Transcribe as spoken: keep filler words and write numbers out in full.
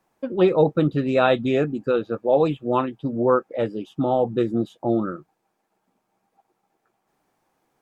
Open to the idea because I've always wanted to work as a small business owner.